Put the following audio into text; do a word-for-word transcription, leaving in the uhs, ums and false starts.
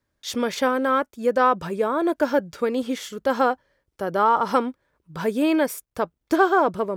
श्मशानात् यदा भयानकः ध्वनिः श्रुतः तदा अहं भयेन स्तब्धः अभवम्।